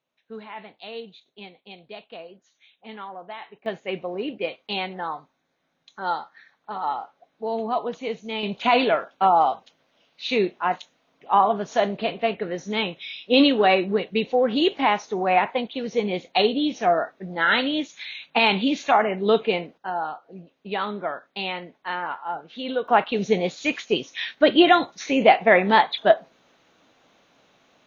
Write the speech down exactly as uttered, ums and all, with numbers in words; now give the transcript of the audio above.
who haven't aged in, in decades and all of that because they believed it. And, um, uh, uh, well, what was his name? Taylor. Uh, shoot, I all of a sudden can't think of his name. Anyway, when, before he passed away, I think he was in his eighties or nineties, and he started looking uh younger, and uh, uh he looked like he was in his sixties. But you don't see that very much. But